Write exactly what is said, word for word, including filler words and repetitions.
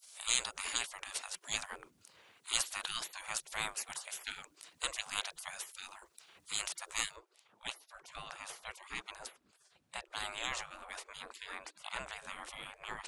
and the hazard of his brethren, as did also his friends which he slew, and related for his father, and to them which foretold his future happiness, it being usual with mankind to envy their very mirth.